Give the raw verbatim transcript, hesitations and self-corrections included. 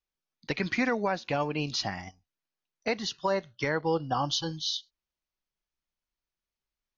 The computer was going insane. It displayed garbled nonsense.